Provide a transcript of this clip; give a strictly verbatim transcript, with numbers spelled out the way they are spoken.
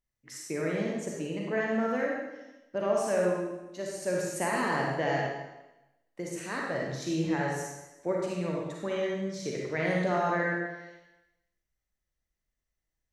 experience of being a grandmother, but also just so sad that this happened. She has fourteen year old twins, she had a granddaughter.